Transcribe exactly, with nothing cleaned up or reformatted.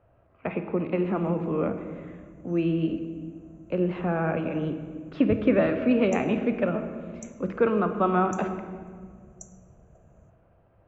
راح يكون إلها موضوع وإلها يعني كذا كذا فيها يعني فكرة، وتكون منظمة.